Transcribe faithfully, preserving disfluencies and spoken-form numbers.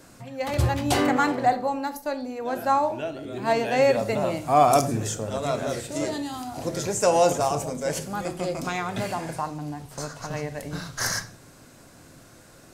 هي هي الغنية كمان بالالبوم نفسه اللي وزعه؟ لا لا هي غير دنيا. اه قبل شوي. لا لا شو يعني ما كنتش لسه اوزع اصلا. ما بدك هيك معي عن جد عم بزعل منك، فضلت حغير رأيي.